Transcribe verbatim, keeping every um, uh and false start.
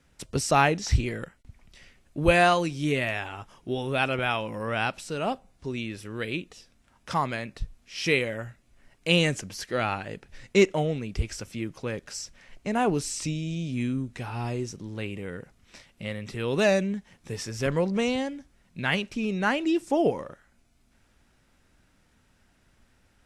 besides here. Well, yeah. Well, that about wraps it up. Please rate, comment, share, and subscribe. It only takes a few clicks. And I will see you guys later. And until then, this is Emerald Man nineteen ninety-four.